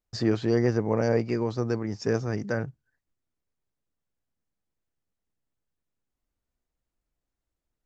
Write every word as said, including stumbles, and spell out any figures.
Si yo soy el que se pone a ver qué cosas de princesas y tal.